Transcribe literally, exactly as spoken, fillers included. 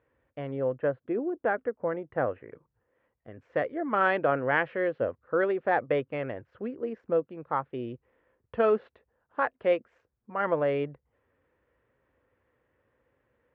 And you'll just do what Doctor Corny tells you, and set your mind on rashers of curly fat bacon and sweetly smoking coffee, toast, hot cakes, marmalade,